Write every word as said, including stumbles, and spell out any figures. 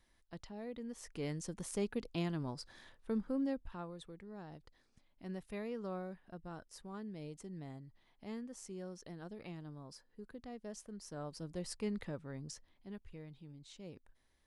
attired in the skins of the sacred animals from whom their powers were derived, and the fairy lore about swan maids and men, and the seals and other animals who could divest themselves of their skin coverings and appear in human shape.